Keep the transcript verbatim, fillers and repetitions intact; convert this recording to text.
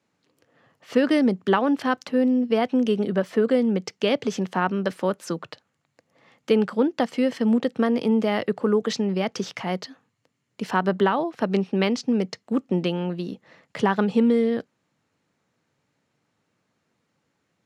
Vögel mit blauen Farbtönen werden gegenüber Vögeln mit gelblichen Farben bevorzugt. Den Grund dafür vermutet man in der ökologischen Wertigkeit. Die Farbe Blau verbinden Menschen mit guten Dingen wie klarem Himmel